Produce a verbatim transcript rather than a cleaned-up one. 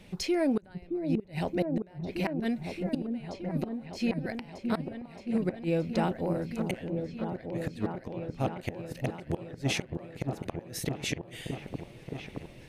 Volunteering with I M R U to help make the magic happen. Email volunteer at I M R U radio dot org. Because we record a podcast as well as a show broadcast by the station.